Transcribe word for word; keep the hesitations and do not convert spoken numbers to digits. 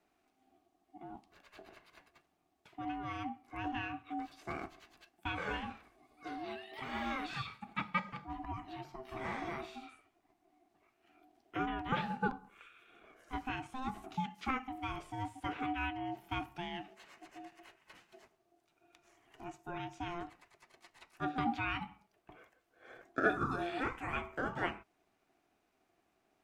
twenty-one, so I have, how much is that? Saturday? Cash. What do I have for cash? I don't know. Okay, so let's keep track of this. So this is one hundred fifty. That's forty-two. one hundred. one hundred. Oh boy.